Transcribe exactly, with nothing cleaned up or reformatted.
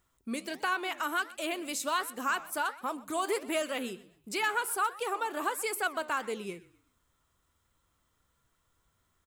मित्रतामे अहाँक एहन विश्वासघातसँ हम क्रोधित भेल रही जे अहाँ सबके हमर रहस्य सब बता देलियै।